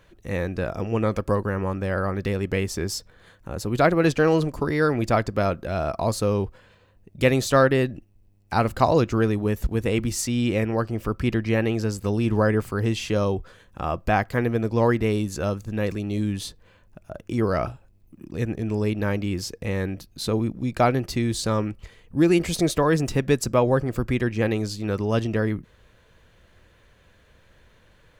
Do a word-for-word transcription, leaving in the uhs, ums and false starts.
and uh, one other program on there on a daily basis. Uh, so we talked about his journalism career, and we talked about uh, also getting started out of college, really, with, with A B C and working for Peter Jennings as the lead writer for his show uh, back kind of in the glory days of the nightly news uh, era in, in the late nineties. And so we, we got into some really interesting stories and tidbits about working for Peter Jennings, you know, the legendary